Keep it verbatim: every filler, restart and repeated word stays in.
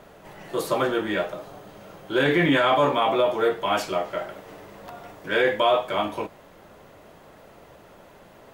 तो समझ में भी आता, लेकिन यहाँ पर मामला पूरे पांच लाख का है। एक बात कान खोल